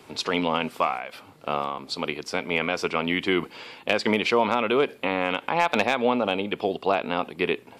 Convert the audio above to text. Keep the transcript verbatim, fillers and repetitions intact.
and Streamline five. Um, somebody had sent me a message on YouTube asking me to show them how to do it, and I happen to have one that I need to pull the platen out to get it